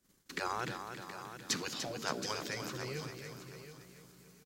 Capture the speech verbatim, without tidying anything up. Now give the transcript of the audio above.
God to withhold that one thing from you?